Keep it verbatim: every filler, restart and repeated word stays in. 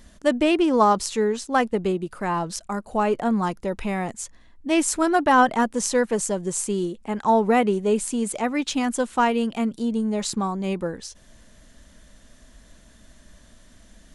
The baby lobsters, like the baby crabs, are quite unlike their parents. They swim about at the surface of the sea, and already they seize every chance of fighting and eating their small neighbors.